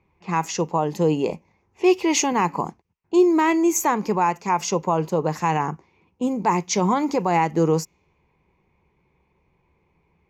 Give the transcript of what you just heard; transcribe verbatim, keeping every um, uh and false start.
کفش و پالتویه. فکرشو نکن. این من نیستم که باید کفش و پالتو بخرم. این بچه هان که باید درست